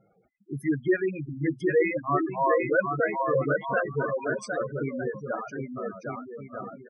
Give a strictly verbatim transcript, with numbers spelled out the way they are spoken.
If you're giving, you're giving on our website, our website, our website,